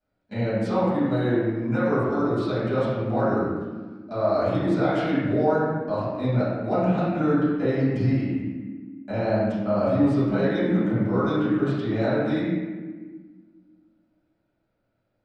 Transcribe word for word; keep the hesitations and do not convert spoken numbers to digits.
And some of you may never have heard of Saint Justin Martyr. Uh, he was actually born uh, in one hundred A D, and uh, he was a pagan who converted to Christianity.